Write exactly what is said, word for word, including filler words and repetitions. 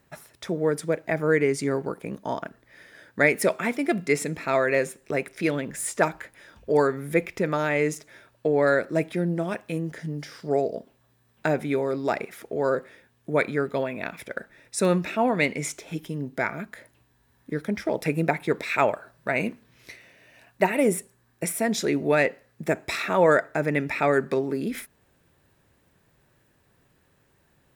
towards whatever it is you're working on, right? So I think of disempowered as like feeling stuck or victimized, or like you're not in control of your life or what you're going after. So empowerment is taking back your control, taking back your power, right? That is essentially what the power of an empowered belief